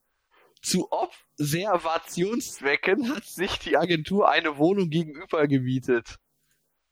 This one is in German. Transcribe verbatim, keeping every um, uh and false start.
Zu Observationszwecken hat sich die Agentur eine Wohnung gegenüber gemietet.